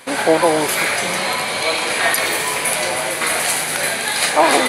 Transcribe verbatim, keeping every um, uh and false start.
Hold on. Oh.